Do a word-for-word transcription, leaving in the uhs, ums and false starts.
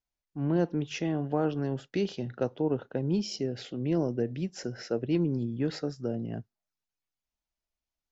Мы отмечаем важные успехи, которых Комиссия сумела добиться со времени ее создания.